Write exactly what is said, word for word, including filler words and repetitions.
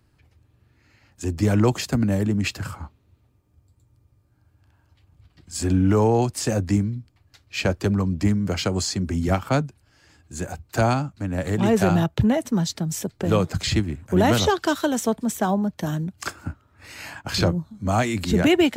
זה דיאלוג שאתה מנהל עם אשתך. זה לא צעדים שאתם לומדים ועכשיו עושים ביחד, זה אתה מנהל איתה... וואי, זה מהפנט מה שאתה מספר. לא, תקשיבי. אולי אפשר ככה לעשות מסע ומתן. עכשיו, מה הגיע? שביבי,